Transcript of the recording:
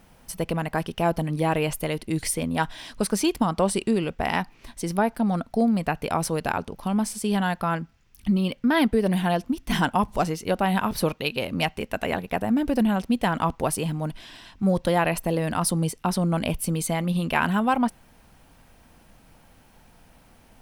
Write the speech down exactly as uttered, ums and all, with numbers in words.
se tekemään ne kaikki käytännön järjestelyt yksin, ja koska siitä mä oon tosi ylpeä, siis vaikka mun kummitäti asui täällä Tukholmassa siihen aikaan, niin mä en pyytänyt häneltä mitään apua, siis jotain ihan absurdiakin miettiä tätä jälkikäteen, mä en pyytänyt häneltä mitään apua siihen mun muuttojärjestelyyn, asumis, asunnon etsimiseen, mihinkään. Hän varmasti